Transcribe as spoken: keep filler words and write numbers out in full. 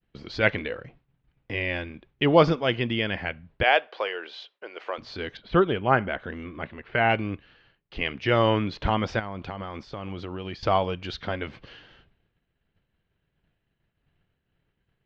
was the secondary. And it wasn't like Indiana had bad players in the front six. Certainly at linebacker, I mean, Michael McFadden, Cam Jones, Thomas Allen. Tom Allen's son was a really solid, just kind of